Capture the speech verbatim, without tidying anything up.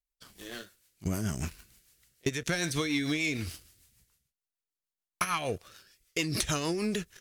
Yeah. Wow. It depends what you mean. Ow. Intoned?